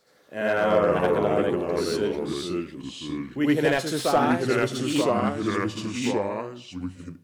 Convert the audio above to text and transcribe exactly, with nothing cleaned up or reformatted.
and our economic decisions. We can exercise, we can exercise, we can exercise, we can